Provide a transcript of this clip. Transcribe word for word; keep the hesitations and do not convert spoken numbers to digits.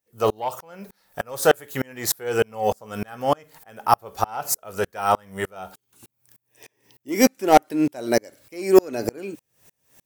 the Lachlan, and also for communities further north on the Namoy and upper parts of the Darling River. எகிப்து நாட்டின் தலைநகர் Cairo நகரில்